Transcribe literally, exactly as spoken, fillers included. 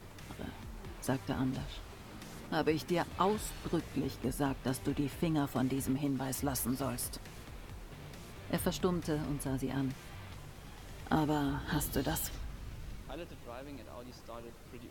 sagte Anders. Habe ich dir ausdrücklich gesagt, dass du die Finger von diesem Hinweis lassen sollst? Er verstummte und sah sie an. Aber hast du das?